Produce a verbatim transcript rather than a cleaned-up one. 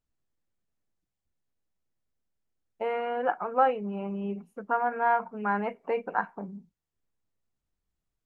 آه لا اونلاين يعني، بس طبعا ان انا اكون مع ناس ده يكون احسن.